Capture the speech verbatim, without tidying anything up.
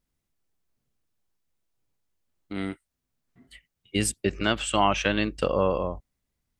مم. يثبت نفسه عشان انت اه اه